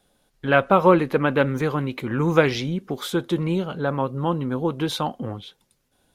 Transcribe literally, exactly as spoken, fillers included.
La parole est à Madame Véronique Louwagie, pour soutenir l'amendement numéro deux cent onze.